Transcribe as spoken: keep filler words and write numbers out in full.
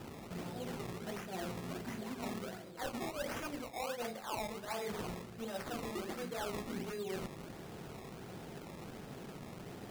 You know, something that you guys can do with